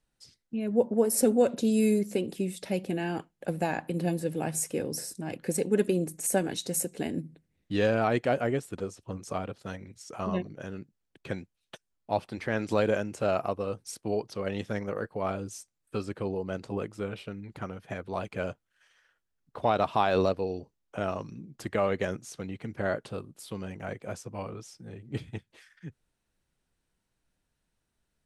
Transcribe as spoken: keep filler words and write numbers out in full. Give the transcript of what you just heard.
Yeah, what what so what do you think you've taken out of that in terms of life skills? Like, because it would have been so much discipline. Yeah, I, gu- I guess the discipline side of things, Yeah. um, and can often translate it into other sports or anything that requires physical or mental exertion, kind of have like a quite a high level um to go against when you compare it to swimming, I, I suppose.